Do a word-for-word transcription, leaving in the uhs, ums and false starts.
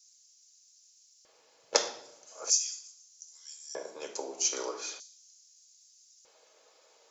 Афина, у меня не получилось.